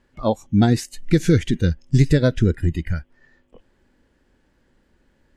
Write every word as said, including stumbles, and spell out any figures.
auch meist gefürchteter Literaturkritiker.